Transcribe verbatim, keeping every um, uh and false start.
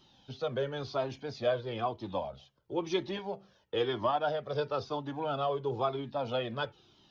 Também mensagens especiais em outdoors. O objetivo é elevar a representação de Blumenau e do Vale do Itajaí na